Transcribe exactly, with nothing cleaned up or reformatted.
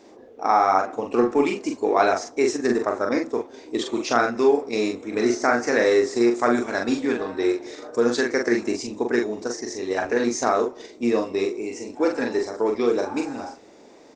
al control político, a las S del departamento, escuchando en primera instancia la S Fabio Jaramillo, en donde fueron cerca de treinta y cinco preguntas que se le han realizado y donde eh, se encuentra en el desarrollo de las mismas.